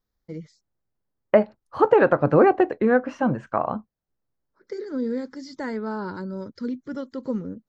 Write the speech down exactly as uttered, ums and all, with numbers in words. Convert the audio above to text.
です。え、ホテルとかどうやって予約したんですか？ホテルの予約自体は、あの、トリップドットコム